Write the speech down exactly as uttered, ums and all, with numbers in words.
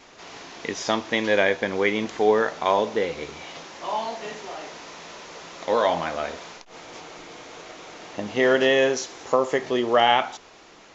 is something that I've been waiting for all day. All his life. Or all my life. And here it is, perfectly wrapped.